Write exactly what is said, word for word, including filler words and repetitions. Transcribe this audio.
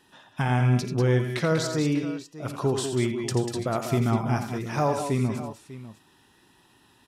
And with Kirsty, of course, we talked about female athlete health, female